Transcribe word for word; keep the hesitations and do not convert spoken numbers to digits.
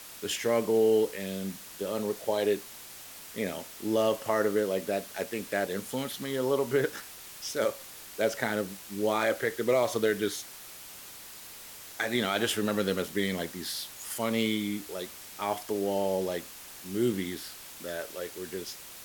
the struggle and the unrequited, you know, love part of it, like that, I think that influenced me a little bit. So that's kind of why I picked it. But also they're just, I, you know, I just remember them as being like these funny, like off the wall, like movies that like were just